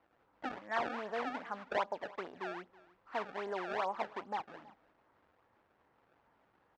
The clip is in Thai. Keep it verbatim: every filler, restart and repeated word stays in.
แล้วนี้ก็ยังทำตัวปกติดีใครจะไปรู้ว่าเขาคิดแบบนี้